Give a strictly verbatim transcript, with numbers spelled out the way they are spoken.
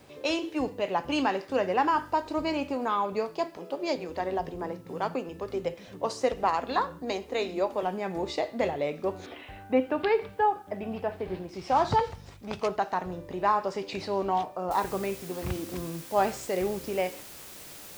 E in più per la prima lettura della mappa troverete un audio che appunto vi aiuta nella prima lettura, quindi potete osservarla mentre io con la mia voce ve la leggo. Detto questo, vi invito a seguirmi sui social, di contattarmi in privato se ci sono uh, argomenti dove vi, um, può essere utile